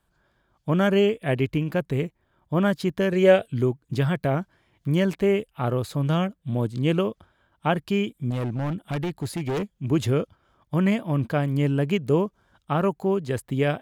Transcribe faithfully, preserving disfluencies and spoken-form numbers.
ᱚᱱᱟᱨᱮ ᱮᱰᱤᱴᱤᱝ ᱠᱟᱛᱮ ᱚᱱᱟ ᱪᱤᱛᱟᱹᱨ ᱨᱮᱭᱟᱜ ᱞᱩᱠ ᱡᱟᱦᱟᱸᱴᱟᱜ ᱧᱮᱞᱛᱮ ᱟᱨᱚ ᱥᱚᱸᱫᱷᱟᱲ ᱢᱚᱸᱡᱽ ᱧᱮᱞᱚᱜ ᱟᱨᱠᱤ ᱧᱮᱞ ᱢᱚᱱ ᱟᱹᱰᱤ ᱠᱩᱥᱤᱜᱮ ᱵᱩᱡᱷᱟᱹᱜ ᱚᱱᱮ ᱚᱱᱠᱟ ᱧᱮᱞ ᱞᱟᱹᱜᱤᱫ ᱫᱚ ᱟᱨᱚ ᱠᱚ ᱡᱟᱹᱥᱛᱤᱭᱟ